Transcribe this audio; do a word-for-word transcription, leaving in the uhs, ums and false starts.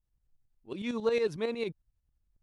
Will you lay as many